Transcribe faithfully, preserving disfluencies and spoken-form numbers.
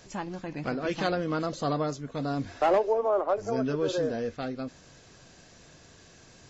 سلام آقای بهرام. بله آقای کلمی منم سلام عرض میکنم. سلام قربان، حالتون زنده باشین. دقیقاً فرقم